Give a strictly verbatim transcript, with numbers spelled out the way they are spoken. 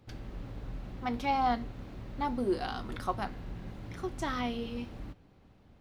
มันแค่น่าเบื่อเหมือนเขาแบบไม่เข้าใจ